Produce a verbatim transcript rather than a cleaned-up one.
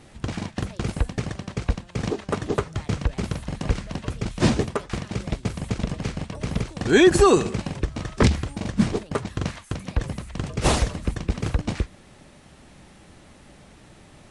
行くぞ。